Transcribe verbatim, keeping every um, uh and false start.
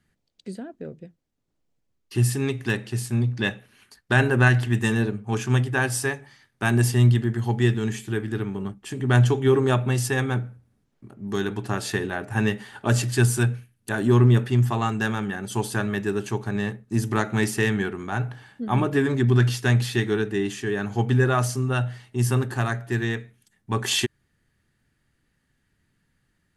Güzel bir hobi. Kesinlikle, kesinlikle. Ben de belki bir denerim. Hoşuma giderse ben de senin gibi bir hobiye dönüştürebilirim bunu. Çünkü ben çok yorum yapmayı sevmem böyle bu tarz şeylerde. Hani açıkçası ya yorum yapayım falan demem yani. Sosyal medyada çok hani iz bırakmayı sevmiyorum ben. Hı hı. Ama dediğim gibi bu da kişiden kişiye göre değişiyor. Yani hobileri aslında insanın karakteri, bakışı